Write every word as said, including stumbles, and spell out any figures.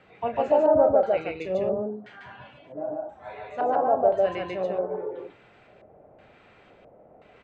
Salamat buat sa lechon. Salamat buat sa lechon.